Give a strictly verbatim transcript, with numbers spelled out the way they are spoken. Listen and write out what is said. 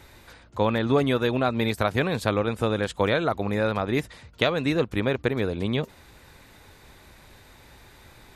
con el dueño de una administración en San Lorenzo del Escorial, en la Comunidad de Madrid, que ha vendido el primer premio del niño